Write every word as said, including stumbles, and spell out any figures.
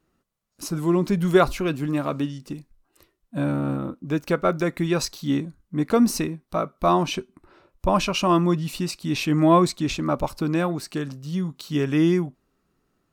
cette volonté d'ouverture et de vulnérabilité, euh, d'être capable d'accueillir ce qui est, mais comme c'est, pas, pas, en ch- pas en cherchant à modifier ce qui est chez moi, ou ce qui est chez ma partenaire, ou ce qu'elle dit, ou qui elle est, ou